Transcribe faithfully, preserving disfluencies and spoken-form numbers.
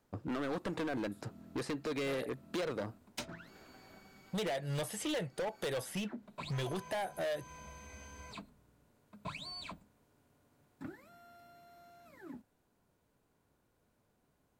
No me gusta entrenar lento. Yo siento que pierdo. Mira, no sé si lento, pero sí me gusta... Eh...